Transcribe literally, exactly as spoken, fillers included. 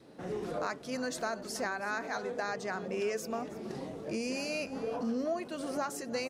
Aqui no estado do Ceará, a realidade é a mesma e muitos dos acidentes